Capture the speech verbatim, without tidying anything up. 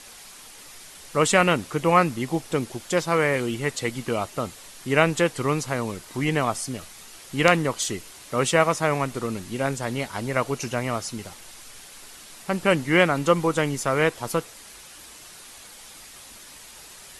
러시아는 그동안 미국 등 국제사회에 의해 제기되었던 이란제 드론 사용을 부인해왔으며 이란 역시 러시아가 사용한 드론은 이란산이 아니라고 주장해왔습니다. 한편 유엔 안전보장이사회 다섯